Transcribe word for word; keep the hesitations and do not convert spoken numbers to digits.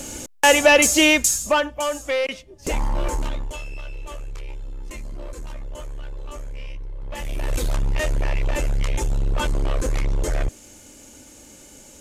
Very, very cheap. One pound fish. Six four five for one pound each. Six four five for one pound each. Very, very, very, very cheap. One pound fish.